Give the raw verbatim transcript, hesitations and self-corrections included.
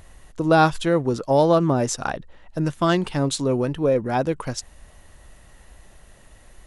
The laughter was all on my side, and the fine counsellor went away rather crestfallen.